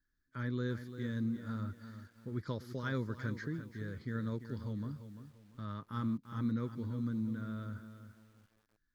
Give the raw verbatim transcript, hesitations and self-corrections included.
I live in uh, what we call flyover country uh, here in Oklahoma. Uh, I'm I'm an Oklahoman uh,